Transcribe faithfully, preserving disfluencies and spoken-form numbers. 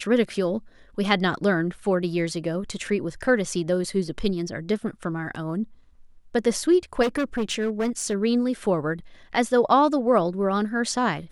ridicule, we had not learned, forty years ago, to treat with courtesy those whose opinions are different from our own. But the sweet Quaker preacher went serenely forward, as though all the world were on her side.